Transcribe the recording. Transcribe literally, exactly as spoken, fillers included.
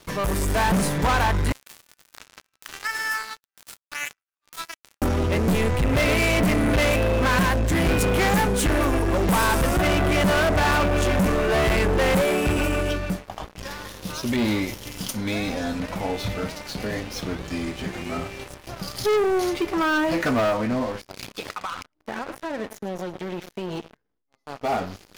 That's what I do. And you can maybe make my dreams come true. Oh, I've been thinking about you lately. This will be me and Cole's first experience with the jicama. Ooh, jicama. Jicama, we know what we're saying. Jicama. The outside of it smells like dirty feet. Not bad.